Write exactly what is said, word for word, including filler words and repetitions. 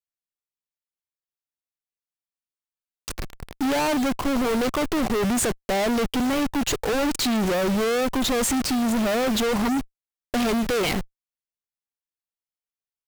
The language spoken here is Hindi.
यार देखो, होने को तो हो भी सकता है, लेकिन नहीं, कुछ और चीज है। ये कुछ ऐसी चीज है जो हम पहनते हैं।